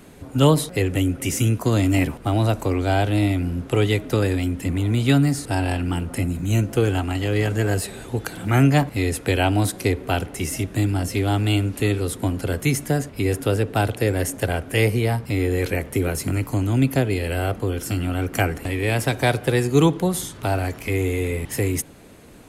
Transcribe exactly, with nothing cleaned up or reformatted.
Dos, el veinticinco de enero vamos a colgar eh, un proyecto de veinte mil millones para el mantenimiento de la malla vial de la ciudad de Bucaramanga. Eh, esperamos que participen masivamente los contratistas y esto hace parte de la estrategia eh, de reactivación económica liderada por el señor alcalde. La idea es sacar tres grupos para que se